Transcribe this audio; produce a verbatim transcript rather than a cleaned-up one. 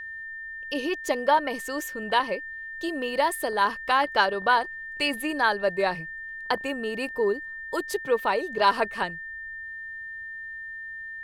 ਇਹ ਚੰਗਾ ਮਹਿਸੂਸ ਹੁੰਦਾ ਹੈ ਕੀ ਮੇਰਾ ਸਲਾਹਕਾਰ ਕਾਰੋਬਾਰ ਤੇਜ਼ੀ ਨਾਲ ਵਧਿਆ ਹੈ, ਅਤੇ ਮੇਰੇ ਕੋਲ ਉੱਚ ਪ੍ਰੋਫਾਈਲ ਗ੍ਰਾਹਕ ਹਨ।